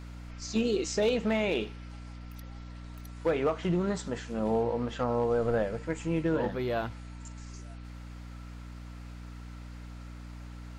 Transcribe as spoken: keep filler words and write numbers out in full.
See, save me! Wait, you actually doing this mission or, or mission all the way over there? Which mission are you doing? Over here.